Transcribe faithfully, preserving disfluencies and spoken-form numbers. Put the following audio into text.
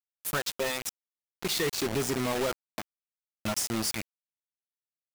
French Banks. Appreciate you visiting my website. I'll see you soon.